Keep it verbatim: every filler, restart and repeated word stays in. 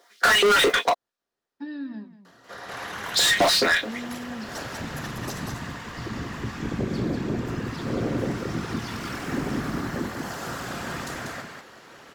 たりぐらいとかしますね。